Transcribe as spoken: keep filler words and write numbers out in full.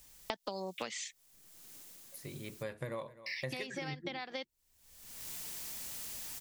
a todo, pues. Sí, pues, pero... Es y ahí que... se va a enterar de